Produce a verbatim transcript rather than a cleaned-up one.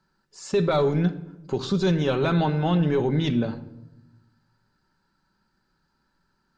Sebaoun pour soutenir l'amendement numéro mille.